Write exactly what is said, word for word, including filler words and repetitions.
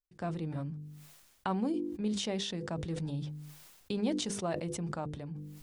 ка времен. А мы – мельчайшие капли в ней. И нет числа этим каплям.